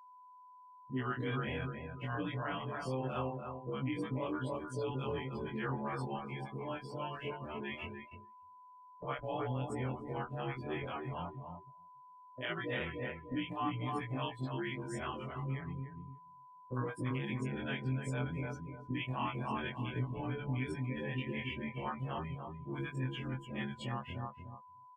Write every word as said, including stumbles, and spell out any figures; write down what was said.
You're a good man, Charlie Brown has sold out, but music lovers can still donate to the Darrell Griswold Music and Life Scholarship Foundation. By Paul Valencia with Clark County Today dot com. Every day, Beacon Music helps to create the sound of a community. From its beginnings in the nineteen seventies, Beacon has been a key component of music and education in Clark County, with its instruments and instruction.